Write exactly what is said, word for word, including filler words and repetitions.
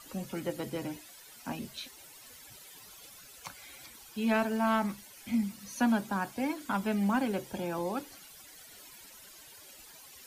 punctul de vedere aici. Iar la sănătate avem Marele Preot,